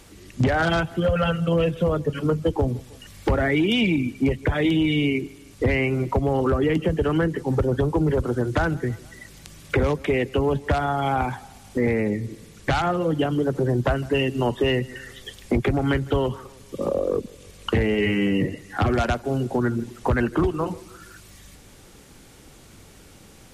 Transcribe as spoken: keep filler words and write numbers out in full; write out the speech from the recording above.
Ya estoy hablando eso anteriormente con por ahí y está ahí, en como lo había dicho anteriormente, conversación con mi representante. Creo que todo está eh, dado, ya mi representante no sé en qué momento uh, eh, hablará con, con, el, con el club, ¿no?